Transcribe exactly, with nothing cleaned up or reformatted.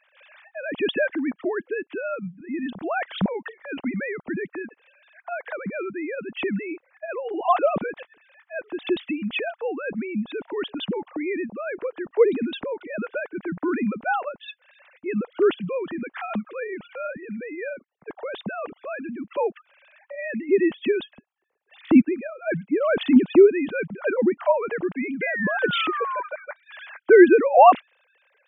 And I just have to report that uh, it is black smoke, as we may have predicted, uh, coming out of the, uh, the chimney, and a lot of it at the Sistine Chapel. That means, of course, the smoke created by what they're putting in the smoke and the fact that they're burning the ballots in the first vote in the conclave uh, in the, uh, the quest now to find a new pope. And it is just seeping out. I've, you know, I've seen a few of these. I, I don't recall it ever being that much. There's an off